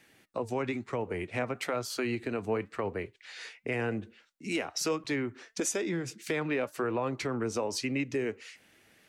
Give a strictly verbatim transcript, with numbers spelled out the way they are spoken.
avoiding probate. Have a trust so you can avoid probate. And yeah, so to, to set your family up for long-term results, you need to